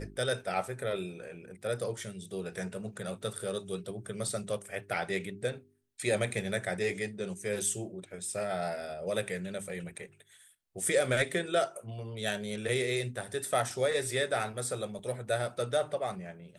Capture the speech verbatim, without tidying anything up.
التلات على فكره، ال- ال- التلاته اوبشنز دولت، يعني انت ممكن، او التلات خيارات دول، انت ممكن مثلا تقعد في حته عاديه جدا، في اماكن هناك عاديه جدا وفيها سوق وتحسها ولا كاننا في اي مكان. وفي اماكن لا، م- يعني اللي هي ايه، انت هتدفع شويه زياده عن مثلا لما تروح دهب. طب دهب طبعا يعني